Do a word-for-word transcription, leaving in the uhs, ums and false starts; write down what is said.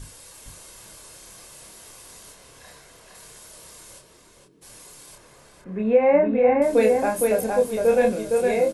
Bien, bien, pues bien, hasta pues, hace poquito renuncié.